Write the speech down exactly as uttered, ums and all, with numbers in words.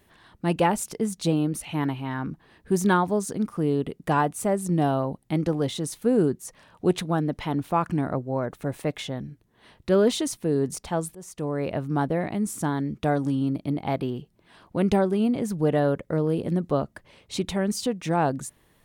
My guest is James Hanaham, whose novels include God Says No and Delicious Foods, which won the PEN/Faulkner Award for fiction. Delicious Foods tells the story of mother and son Darlene and Eddie. When Darlene is widowed early in the book, she turns to drugs